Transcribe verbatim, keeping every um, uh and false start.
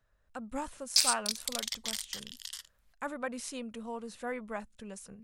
A breathless silence followed the question. Everybody seemed to hold his very breath to listen.